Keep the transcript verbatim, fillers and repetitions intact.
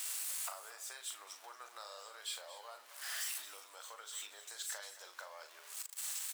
A veces los buenos nadadores se ahogan y los mejores jinetes caen del caballo.